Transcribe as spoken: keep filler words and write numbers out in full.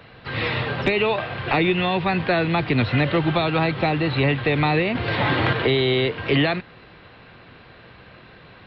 Pero hay un nuevo fantasma que nos tiene preocupados los alcaldes y es el tema de eh, la